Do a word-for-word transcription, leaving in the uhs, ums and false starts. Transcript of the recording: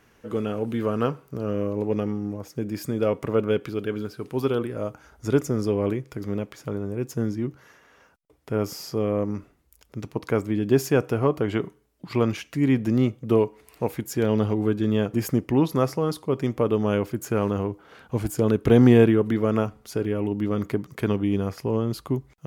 Gona Obi-Wana, lebo nám vlastne Disney dal prvé dve epizódy, aby sme si ho pozreli a zrecenzovali, tak sme napísali na ne recenziu. Teraz um, tento podcast vyjde desiateho takže už len štyri dni do oficiálneho uvedenia Disney Plus na Slovensku a tým pádom aj oficiálneho, oficiálnej premiéry Obi-Wana, seriálu Obi-Wan Kenobi na Slovensku.